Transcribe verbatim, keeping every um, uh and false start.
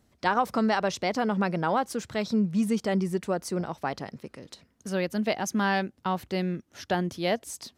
Darauf kommen wir aber später noch mal genauer zu sprechen, wie sich dann die Situation auch weiterentwickelt. So, jetzt sind wir erstmal auf dem Stand jetzt.